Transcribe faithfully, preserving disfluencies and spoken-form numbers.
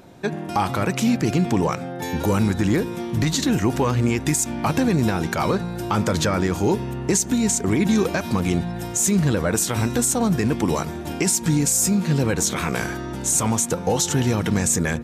ආකාර කිහිපයකින් පුළුවන්. ගුවන් විදුලිය, ඩිජිටල් රූපවාහිනියේ තිස් අටවැනි නාලිකාව, අන්තර්ජාලය හෝ S B S radio app මගින් සිංහල වැඩසටහනට සවන් දෙන්න පුළුවන්. එස් බී එස් සිංහල වැඩසටහන සමස්ත ඕස්ට්‍රේලියාවටම ඇසෙන